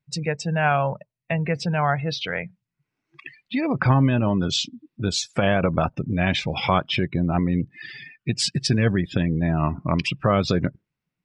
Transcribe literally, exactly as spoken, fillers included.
to get to know and get to know our history. Do you have a comment on this this fad about the Nashville hot chicken? I mean, it's it's in everything now. I'm surprised they don't,